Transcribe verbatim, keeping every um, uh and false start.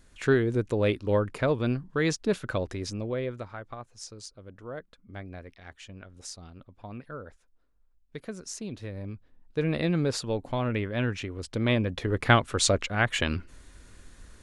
True that the late Lord Kelvin raised difficulties in the way of the hypothesis of a direct magnetic action of the sun upon the earth, because it seemed to him that an inadmissible quantity of energy was demanded to account for such action.